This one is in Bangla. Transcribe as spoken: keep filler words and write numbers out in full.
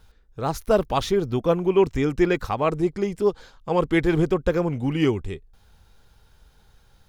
রাস্তার পাশের দোকানগুলোর তেলতেলে খাবার দেখলেই তো আমার পেটের ভেতরটা কেমন গুলিয়ে ওঠে।